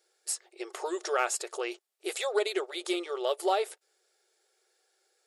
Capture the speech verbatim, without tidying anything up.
improve drastically. If you're ready to regain your love life,